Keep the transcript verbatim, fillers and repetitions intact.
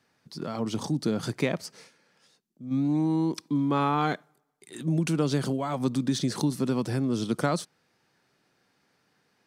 Dat houden ze goed uh, gecapt. Mm, maar moeten we dan zeggen, wauw, wat doet Disney niet goed? Wat, wat handelen ze de crowd?